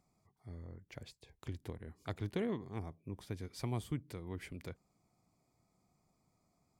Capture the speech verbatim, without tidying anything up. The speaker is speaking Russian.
э, часть, клитория. А клитория, а, ну, кстати, сама суть-то, в общем-то,